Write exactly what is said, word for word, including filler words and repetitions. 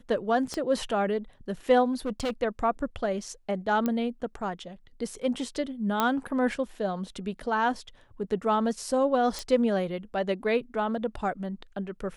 that once it was started, the films would take their proper place and dominate the project. Disinterested, non-commercial films to be classed with the dramas so well stimulated by the great drama department under Professor